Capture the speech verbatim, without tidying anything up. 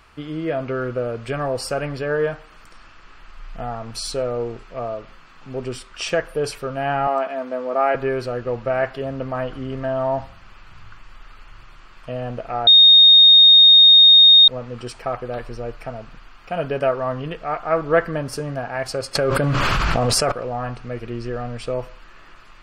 E E under the general settings area. Um, so uh, we'll just check this for now, and then what I do is I go back into my email and I let me just copy that because I kind of kind of did that wrong. You, I, I would recommend sending that access token on a separate line to make it easier on yourself.